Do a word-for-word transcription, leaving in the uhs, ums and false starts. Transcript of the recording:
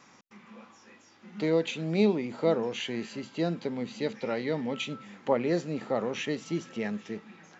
ты очень милый и хороший ассистенты мы все втроем очень полезные и хорошие ассистенты